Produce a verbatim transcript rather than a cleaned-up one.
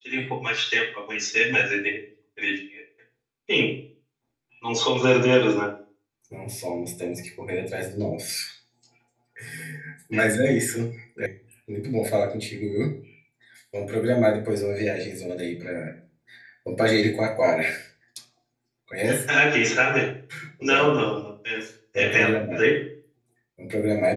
tive um pouco mais de tempo para conhecer, mas ele, ele enfim, não somos herdeiros, né? Não somos, temos que correr atrás do nosso. Mas é isso. É muito bom falar contigo, viu? Vamos programar depois uma viagem zona aí para Vamos para Jericoacoara. Conhece? Ah, quem sabe? Não, não, não. É, é perto daí? Vamos programar